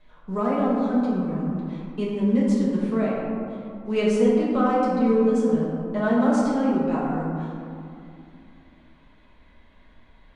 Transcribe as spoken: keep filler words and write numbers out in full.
Right on the hunting ground, in the midst of the fray, we have said goodbye to dear Elizabeth, and I must tell you about her.